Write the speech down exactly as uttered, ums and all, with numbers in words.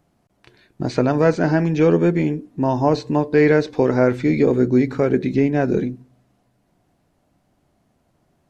مثلا وضع همین جا رو ببین، ماهاست ما غیر از پر حرفی و یاوه گویی کار دیگه‌ای نداریم